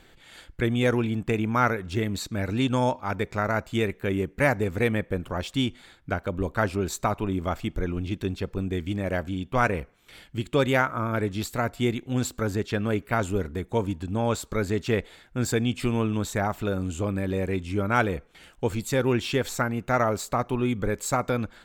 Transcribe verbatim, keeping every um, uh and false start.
Premierul interimar James Merlino a declarat ieri că e prea devreme pentru a ști dacă blocajul statului va fi prelungit începând de vinerea viitoare. Victoria a înregistrat ieri unsprezece noi cazuri de covid nouăsprezece, însă niciunul nu se află în zonele regionale. Ofițerul șef sanitar al statului, Brett Sutton,